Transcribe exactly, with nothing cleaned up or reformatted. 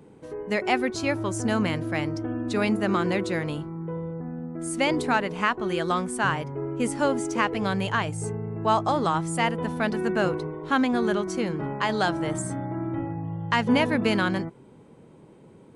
Their ever-cheerful snowman friend joined them on their journey. Sven trotted happily alongside, his hooves tapping on the ice, while Olaf sat at the front of the boat, humming a little tune. I love this. I've never been on an